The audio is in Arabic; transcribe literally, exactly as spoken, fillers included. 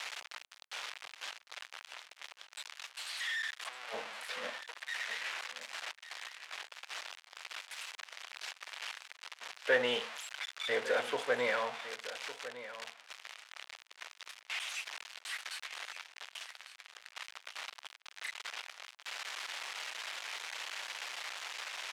بني يبدأ أفرخ بني أهو يبدأ أفرخ بني أهو